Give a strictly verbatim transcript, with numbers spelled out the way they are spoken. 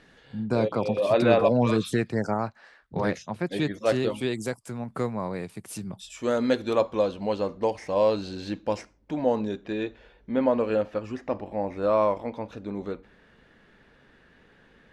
D'accord, donc heu, tu te aller à la bronzes et plage. cetera. Ouais, Ex en fait, tu es tu es tu exactement. es exactement comme moi, ouais, effectivement. Je suis un mec de la plage, moi j'adore ça, j j'y passe tout mon été, même à ne rien faire, juste à bronzer, à rencontrer de nouvelles